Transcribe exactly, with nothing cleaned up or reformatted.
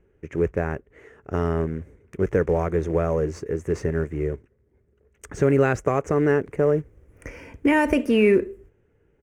with that, um, with their blog as well as, as this interview. So any last thoughts on that, Kelly? No, I think you